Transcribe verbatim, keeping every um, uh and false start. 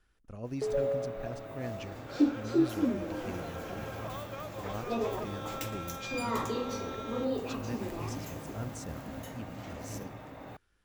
But all these tokens of past grandeur and miserable behavior rot and age, which in many cases was unsound even for his sake.